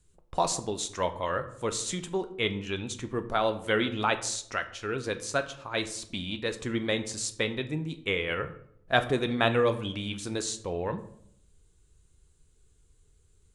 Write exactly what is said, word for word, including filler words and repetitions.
possible stroke error for suitable engines to propel very light structures at such high speed as to remain suspended in the air after the manner of leaves in a storm.